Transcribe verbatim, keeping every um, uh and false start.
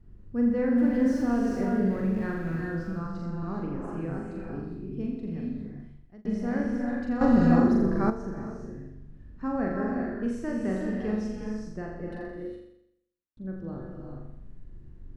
When therefore he saw that every morning Amnon was not in body as he ought to be, he came to him, and desired to tell him what was the cause of it. However, he said that he guessed that it was the blood.